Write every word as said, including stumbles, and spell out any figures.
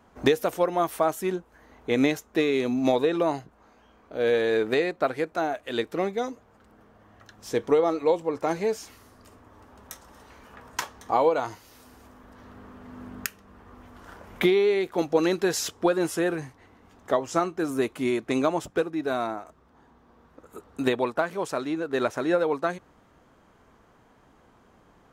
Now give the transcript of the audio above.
De esta forma fácil, en este modelo eh, de tarjeta electrónica, se prueban los voltajes. Ahora, ¿qué componentes pueden ser causantes de que tengamos pérdida de voltaje o salida de la salida de voltaje?